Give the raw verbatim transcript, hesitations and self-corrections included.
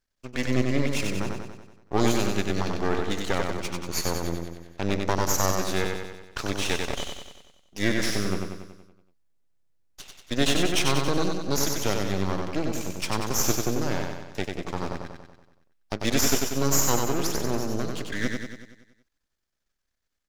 Bilmediğim için ben, o yüzden dedim hani böyle ilk yardım çantası alayım. Hani bana sadece kılıç yeter diye düşündüm. Bir de şimdi çantanın nasıl güzel bir yanı var biliyor musun? Çanta sırtında ya teknik olarak. Ha, biri sırtından saldırırsa en azından ki büyük